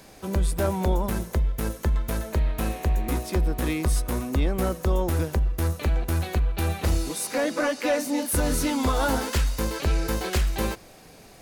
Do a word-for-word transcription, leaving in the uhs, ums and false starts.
Вернусь домой, ведь этот рейс, он ненадолго. Пускай проказнится зима,